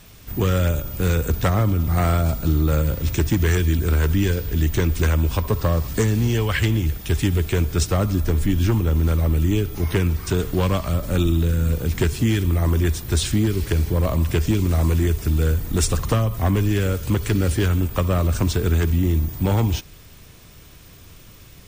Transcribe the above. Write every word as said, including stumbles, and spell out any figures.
والتعامل مع الكتيبة هذه الإرهابية اللي كانت لها مخططات آنية وحينية. كتيبة كانت تستعد لتنفيذ جملة من العمليات، وكانت وراء الكثير من عمليات التسفير، وكانت وراء الكثير من عمليات الاستقطاب. عملية تمكننا فيها من قضاء على خمسة إرهابيين ما همش